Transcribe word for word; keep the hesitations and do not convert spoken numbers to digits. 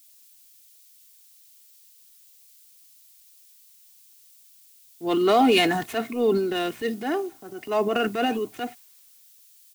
والله يعني هتسافروا الصيف ده، هتطلعوا برا البلد وتسافروا؟